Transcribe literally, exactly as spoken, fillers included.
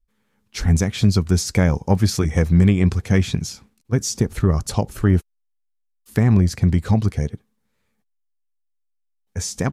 Transactions of this scale obviously have many implications. Let's step through our top three. Families can be complicated. Establish